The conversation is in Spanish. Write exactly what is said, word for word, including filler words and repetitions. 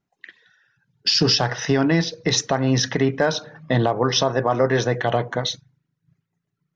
Sus acciones están inscritas en la Bolsa de Valores de Caracas.